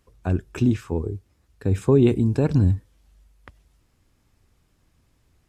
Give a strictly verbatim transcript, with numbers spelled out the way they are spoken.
al klifoj kaj foje interne.